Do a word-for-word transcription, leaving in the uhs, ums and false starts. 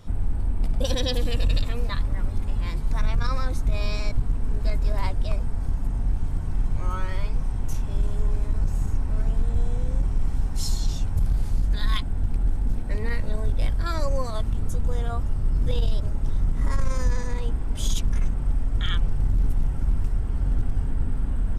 I'm not really bad, but I'm almost dead. I'm gonna do that again. One, two, three. Ah, I'm not really dead. Oh look, it's a little thing. Hi.